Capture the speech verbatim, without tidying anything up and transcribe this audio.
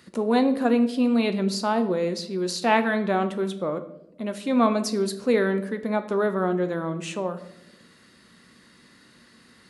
The wind cutting keenly at him sideways, he was staggering down to his boat. In a few moments he was clear and creeping up the river under their own shore.